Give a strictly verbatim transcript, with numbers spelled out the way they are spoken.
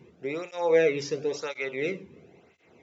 Do you know where is Sentosa Gateway?